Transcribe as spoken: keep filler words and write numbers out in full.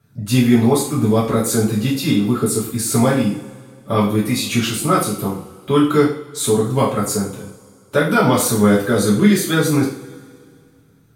девяносто два процента детей, выходцев из Сомали, а в две тысячи шестнадцатом только сорок два процента. Тогда массовые отказы были связаны